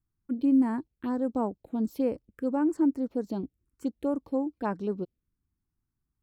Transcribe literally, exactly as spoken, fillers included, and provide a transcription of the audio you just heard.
उद्दिनआ आरोबाव खनसे गोबां सान्थ्रिफोरजों चित्तौड़खौ गाग्लोबो।